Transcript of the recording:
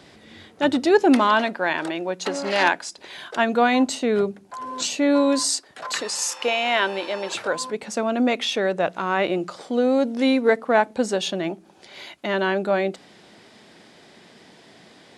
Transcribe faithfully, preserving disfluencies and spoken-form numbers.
Now to do the monogramming, which is next, I'm going to choose to scan the image first because I want to make sure that I include the rickrack positioning, and I'm going to